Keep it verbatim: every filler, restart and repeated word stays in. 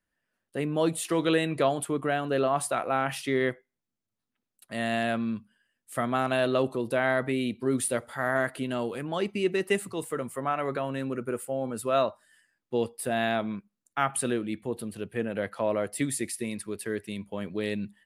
They might struggle in going to a ground they lost that last year. Um, Fermanagh, local derby, Brewster Park, you know, it might be a bit difficult for them. Fermanagh were going in with a bit of form as well. But um, absolutely put them to the pin of their collar. two sixteen to a thirteen point win.